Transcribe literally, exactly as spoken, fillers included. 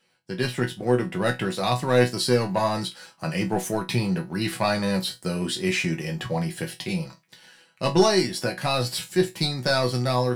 The district's board of directors authorized the sale of bonds on April fourteenth to refinance those issued in twenty fifteen. A blaze that caused fifteen thousand dollars